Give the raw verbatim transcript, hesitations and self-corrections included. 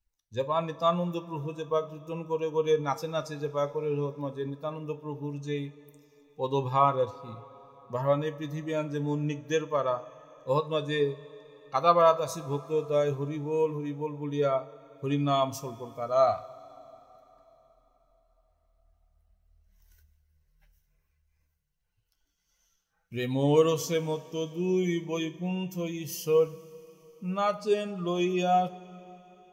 যে পা নিত্যানন্দ প্রভু যে পা কীর্তন করে করে নাচে নাচে যে পা করে যে নিত্যানন্দ প্রভুর যে পদভার আর কি ভারণে পৃথিবী আন যে মন্নিকদের পাড়া অহত মাঝে কাদা বাড়াত আসি ভক্ত তাই হরি বল হরি বল বলিয়া হরিনাম সল্পর তারা প্রেমর সে মত দুই বৈকুণ্ঠ ঈশ্বর নাচেন লইয়া